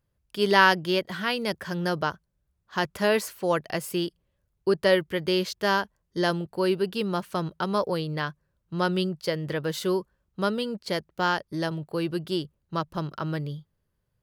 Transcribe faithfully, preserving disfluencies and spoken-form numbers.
Qila get ꯍꯥꯏꯅ ꯈꯪꯅꯕ Hathras fort ꯑꯁꯤ ꯎꯠꯇꯔ ꯄ꯭ꯔꯗꯦꯁꯇ ꯂꯝꯀꯣꯏꯕꯒꯤ ꯃꯐꯝ ꯑꯃ ꯑꯣꯏꯅ ꯃꯃꯤꯡ ꯆꯟꯗ꯭ꯔꯕꯁꯨ ꯃꯃꯤꯡ ꯆꯠꯄ ꯂꯝꯀꯣꯏꯕꯒꯤ ꯃꯐꯝ ꯑꯃꯅꯤ꯫